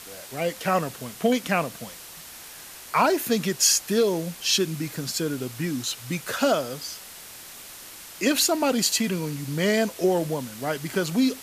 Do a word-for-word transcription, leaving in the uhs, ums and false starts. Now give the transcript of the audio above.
right? Counterpoint, point, counterpoint. I think it still shouldn't be considered abuse because if somebody's cheating on you, man or woman, right? Because we